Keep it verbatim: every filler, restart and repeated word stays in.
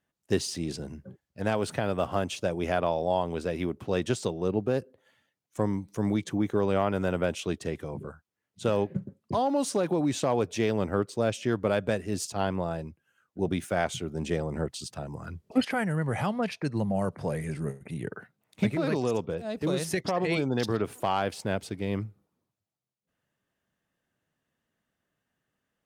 this season. And that was kind of the hunch that we had all along, was that he would play just a little bit from, from week to week early on and then eventually take over. So almost like what we saw with Jalen Hurts last year, but I bet his timeline will be faster than Jalen Hurts' timeline. I was trying to remember, how much did Lamar play his rookie year? He like played like, a little bit. Yeah, it was six, probably eight. In the neighborhood of five snaps a game.